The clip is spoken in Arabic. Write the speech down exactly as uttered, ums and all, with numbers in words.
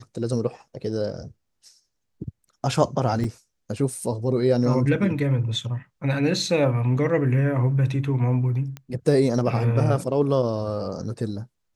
كنت لازم اروح كده اشقر عليه، اشوف اخباره ايه يعني هو هو بلبن كبير. جامد بصراحة. أنا أنا لسه مجرب اللي هي هوبا تيتو مامبو دي. جبتها ايه؟ انا بحبها آه فراولة نوتيلا.